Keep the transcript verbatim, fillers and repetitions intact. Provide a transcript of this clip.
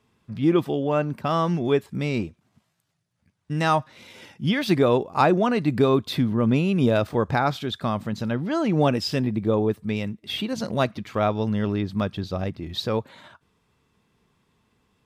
Beautiful one, come with me. Now, years ago, I wanted to go to Romania for a pastor's conference, and I really wanted Cindy to go with me, and she doesn't like to travel nearly as much as I do. So